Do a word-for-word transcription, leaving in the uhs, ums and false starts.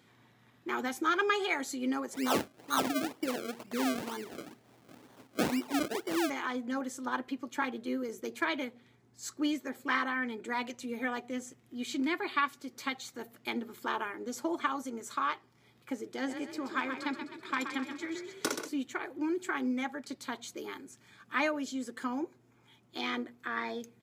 Now, that's not on my hair, so you know it's not doing one thing. Another thing that I notice a lot of people try to do is they try to squeeze their flat iron and drag it through your hair like this. You should never have to touch the end of a flat iron. This whole housing is hot because it does get to a higher temperature, high temperatures. So you try want to try never to touch the ends. I always use a comb, and I